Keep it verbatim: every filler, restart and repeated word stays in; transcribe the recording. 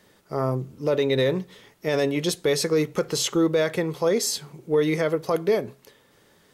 um, letting it in, and then you just basically put the screw back in place where you have it plugged in.